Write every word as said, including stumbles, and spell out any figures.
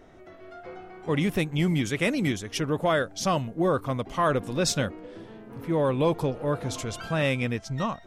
Or do you think new music, any music, should require some work on the part of the listener? If your local orchestra is playing and it's not